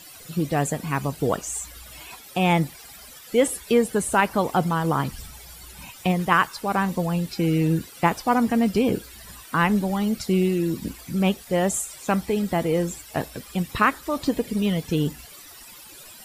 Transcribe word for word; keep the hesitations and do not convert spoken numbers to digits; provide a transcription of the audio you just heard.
who doesn't have a voice. And this is the cycle of my life. And that's what I'm going to, that's what I'm going to do. I'm going to make this something that is uh, impactful to the community